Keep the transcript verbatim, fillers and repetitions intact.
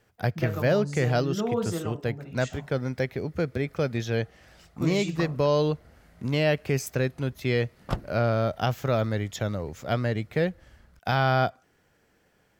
aké veľké halušky to sú, tak napríklad len také úplne príklady, že niekde bol nejaké stretnutie uh, Afroameričanov v Amerike a